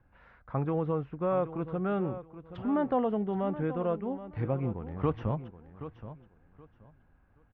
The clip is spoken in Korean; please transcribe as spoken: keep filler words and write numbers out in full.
강정호 선수가 강정호 그렇다면 선수가 그렇다면 천만 달러 정도만 되더라도 대박인 거네요. 그렇죠. 그렇죠.